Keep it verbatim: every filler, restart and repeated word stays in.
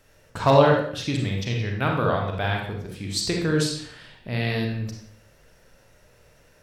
color, excuse me, change your number on the back with a few stickers, and